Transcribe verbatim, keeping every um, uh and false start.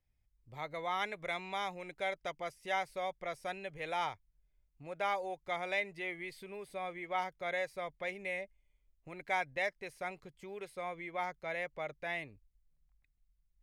भगवान ब्रह्मा हुनकर तपस्या सँ प्रसन्न भेलाह, मुदा ओ कहलनि जे विष्णु सँ विवाह करय सँ पहिने हुनका दैत्य शंखचूड़ सँ विवाह करय पड़तनि।